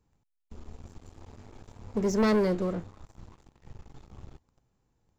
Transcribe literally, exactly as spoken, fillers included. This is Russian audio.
Безманная дура.